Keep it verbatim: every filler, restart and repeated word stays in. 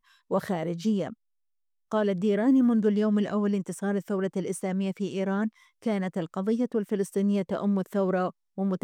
وخارجية. قال الديراني: منذ اليوم الأول لانتصار الثورة الإسلامية في إيران كانت القضية الفلسطينية أم الثورة ومت